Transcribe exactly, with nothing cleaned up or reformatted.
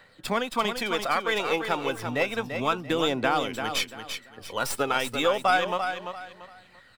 twenty twenty-two, its operating income was negative one billion dollars, which is less than ideal by... Mo-